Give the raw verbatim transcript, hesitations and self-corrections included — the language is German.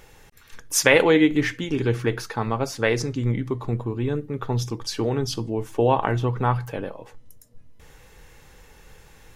Zweiäugige Spiegelreflexkameras weisen gegenüber konkurrierenden Konstruktionen sowohl Vor- als auch Nachteile auf.